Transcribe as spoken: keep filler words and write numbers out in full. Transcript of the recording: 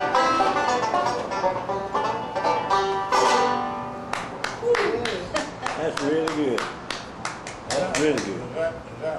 That's really good. That's really good.